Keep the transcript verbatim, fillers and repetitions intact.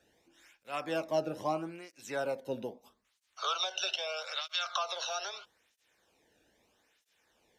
Rabia Qadir xonimni ziyorat qildik. Hurmatli Rabia Qadir xonim,